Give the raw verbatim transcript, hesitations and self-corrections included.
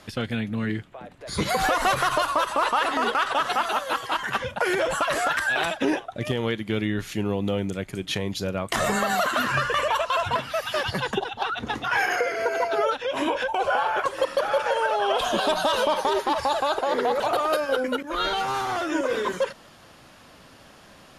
So I can ignore you. I can't wait to go to your funeral knowing that I could have changed that outcome. Oh, brother!